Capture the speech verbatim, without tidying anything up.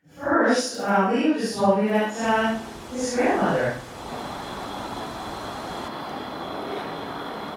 First, uh, Leo just told me that uh, his grandmother